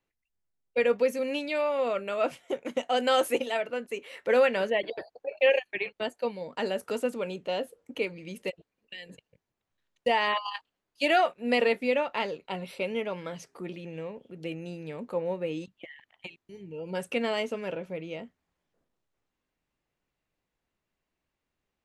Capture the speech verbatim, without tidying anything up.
Pero, pues, un niño no va o no, sí, la verdad sí. Pero bueno, o sea, yo me quiero referir más como a las cosas bonitas que viviste en la infancia. O sea, quiero me refiero al al género masculino de niño, cómo veía el mundo, más que nada a eso me refería.